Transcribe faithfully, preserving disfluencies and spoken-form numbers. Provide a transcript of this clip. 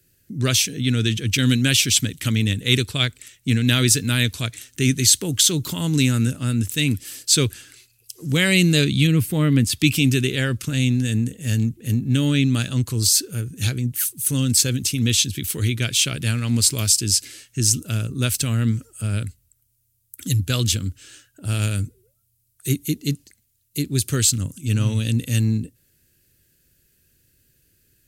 Russia, you know, the German Messerschmitt coming in, eight o'clock, you know, now he's at nine o'clock. They they spoke so calmly on the on the thing. So wearing the uniform and speaking to the airplane and and and knowing my uncle's uh, having flown seventeen missions before he got shot down and almost lost his his uh, left arm uh, in Belgium, uh, it, it it it was personal, you know, mm-hmm. and and